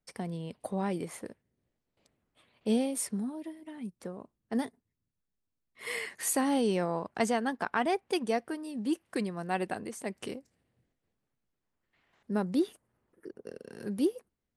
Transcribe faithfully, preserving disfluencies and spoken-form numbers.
確かに怖いです。えー、スモールライト。あ、な、不採用。あ、じゃあなんかあれって逆にビッグにもなれたんでしたっけ？まあ、ビッグ、ビッ